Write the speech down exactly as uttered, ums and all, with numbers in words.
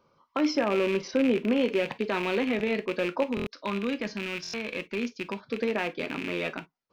Asjaolu, mis sunnib meediat pidama leheveergudel kohut, on Luige sõnul see, et Eesti kohtud ei räägi enam meiega.